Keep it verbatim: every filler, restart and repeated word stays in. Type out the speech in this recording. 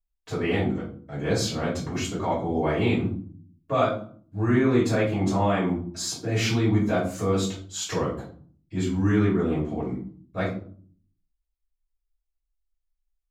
to the end of it, I guess, right, to push the cock all the way in. But really taking time, especially with that first stroke, is really, really important. Like,